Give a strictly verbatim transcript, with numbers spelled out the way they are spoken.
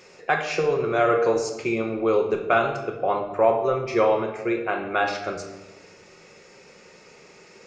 The actual numerical scheme will depend upon problem geometry and mesh construction.